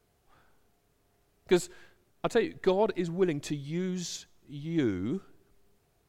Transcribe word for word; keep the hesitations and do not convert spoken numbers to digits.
Because I'll tell you, God is willing to use you